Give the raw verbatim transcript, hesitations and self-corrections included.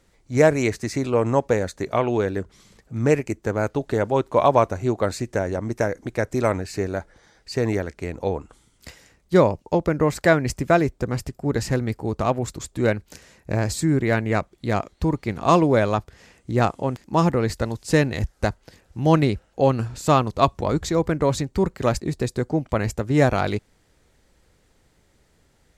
järjesti silloin nopeasti alueelle merkittävää tukea. Voitko avata hiukan sitä ja mitä, mikä tilanne siellä sen jälkeen on? Joo, Open Doors käynnisti välittömästi kuudes helmikuuta avustustyön ää, Syyrian ja, ja Turkin alueella ja on mahdollistanut sen, että moni on saanut apua. Yksi Open Doorsin turkkilaisista yhteistyökumppaneista vieraili